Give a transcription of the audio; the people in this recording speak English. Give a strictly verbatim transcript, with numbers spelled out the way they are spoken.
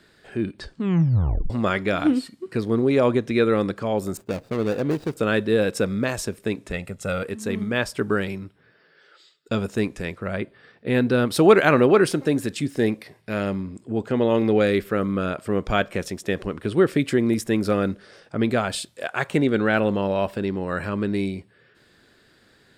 hoot. Oh my gosh. Because when we all get together on the calls and stuff, some of the, I mean, it's just an idea. It's a massive think tank. It's a, it's a master brain of a think tank, right? And um, so what, are, I don't know, what are some things that you think um, will come along the way from uh, from a podcasting standpoint? Because we're featuring these things on, I mean, gosh, I can't even rattle them all off anymore. How many